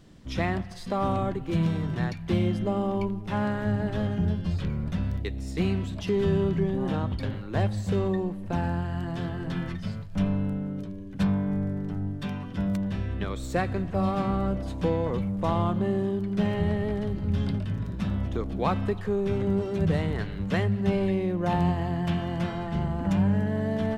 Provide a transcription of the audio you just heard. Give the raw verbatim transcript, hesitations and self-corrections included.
Chance to start again, that day's long past. It seems the children up and left so fast. No second thoughts for a farming man. Took what they could and then they ran.